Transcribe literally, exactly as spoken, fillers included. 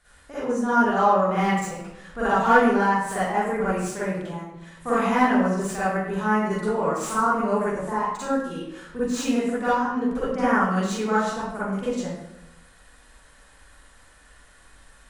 It was not at all romantic, but a hearty laugh set everybody straight again, for Hannah was discovered behind the door, sobbing over the fat turkey, which she had forgotten to put down when she rushed up from the kitchen.